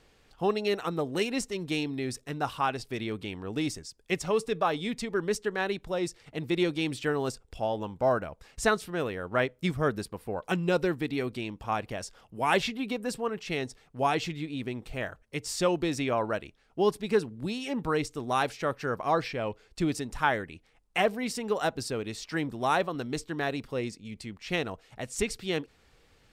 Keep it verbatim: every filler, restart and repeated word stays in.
honing in on the latest in game news and the hottest video game releases. It's hosted by YouTuber Mister Matty Plays and video games journalist Paul Lombardo. Sounds familiar, right? You've heard this before. Another video game podcast. Why should you give this one a chance? Why should you even care? It's so busy already. Well, it's because we embrace the live structure of our show to its entirety. Every single episode is streamed live on the Mister Matty Plays YouTube channel at six p.m.